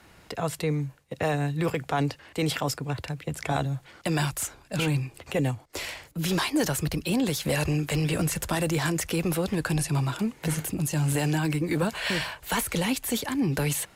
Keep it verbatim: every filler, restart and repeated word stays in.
aus dem äh, Lyrikband, den ich rausgebracht habe jetzt gerade. Im März erschienen. Genau. Wie meinen Sie das mit dem Ähnlichwerden, wenn wir uns jetzt beide die Hand geben würden? Wir können das ja mal machen. Wir sitzen uns ja sehr nah gegenüber. Mhm. Was gleicht sich an durchs